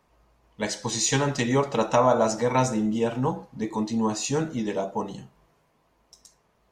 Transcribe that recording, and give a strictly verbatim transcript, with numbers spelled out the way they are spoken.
La exposición anterior trataba las guerras de invierno de Continuación y de Laponia.